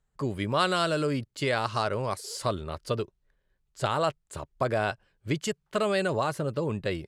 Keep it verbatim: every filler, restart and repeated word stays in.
నాకు విమానాలలో ఇచ్చే ఆహారం అస్సలు నచ్చదు. చాలా చప్పగా, విచిత్రమైన వాసనతో ఉంటాయి.